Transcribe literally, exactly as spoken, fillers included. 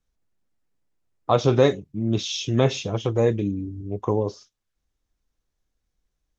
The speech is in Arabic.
عشر دقايق مش ماشي، عشر دقايق بالميكروباص.